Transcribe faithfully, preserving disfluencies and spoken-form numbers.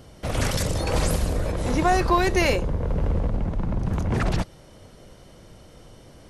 जी भाई कोई थे